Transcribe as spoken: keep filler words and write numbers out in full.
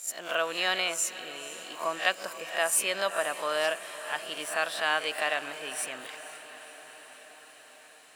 en reuniones y contactos que está haciendo para poder agilizar ya de cara al mes de diciembre.